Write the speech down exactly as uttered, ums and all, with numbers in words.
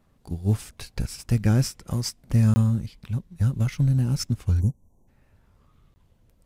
Gruft, das ist der Geist aus der, ich glaube, ja, war schon in der ersten Folge.